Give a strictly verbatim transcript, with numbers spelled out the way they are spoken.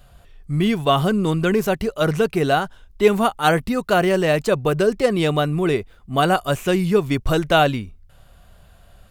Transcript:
मी वाहन नोंदणीसाठी अर्ज केला तेव्हा आर.टी.ओ. कार्यालयाच्या बदलत्या नियमांमुळे मला असह्य विफलता आली.